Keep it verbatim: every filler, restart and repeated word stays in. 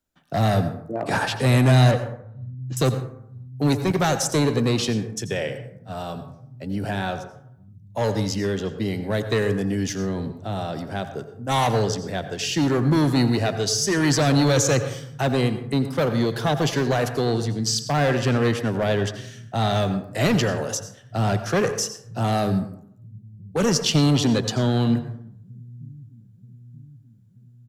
Um, yeah. Gosh, and uh, so when we think about state of the nation today, um, and you have all these years of being right there in the newsroom, uh, you have the novels, you have the Shooter movie, we have the series on U S A. I mean, incredible. You accomplished your life goals, you've inspired a generation of writers um, and journalists, uh, critics. Um, what has changed in the tone